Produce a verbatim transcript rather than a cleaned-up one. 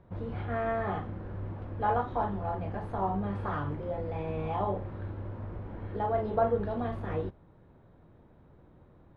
ที่ห้าแล้วละครของเราเนี่ยก็ซ้อมมาสามเดือนแล้วแล้ววันนี้บอลลูนก็มาสาย